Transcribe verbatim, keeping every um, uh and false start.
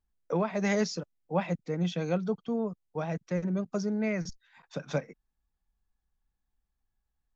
واحد هيسرق، واحد تاني شغال دكتور، واحد تاني بينقذ الناس. ف... ف...